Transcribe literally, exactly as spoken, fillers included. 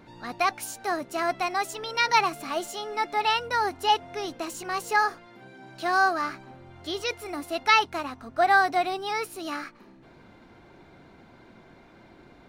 私とお茶を楽しみながら最新のトレンドをチェックいたしましょう。今日は技術の世界から心躍るニュースや